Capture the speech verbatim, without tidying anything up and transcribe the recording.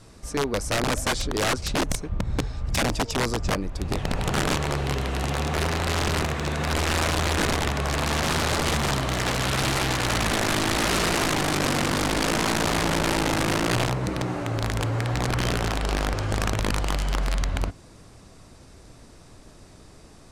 se ugasanga sashe yacitse cyane cyo kibazo cyane tugira